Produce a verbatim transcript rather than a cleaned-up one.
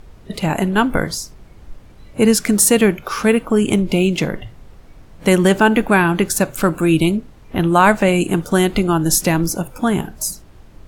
in numbers. It is considered critically endangered. They live underground except for breeding and larvae implanting on the stems of plants.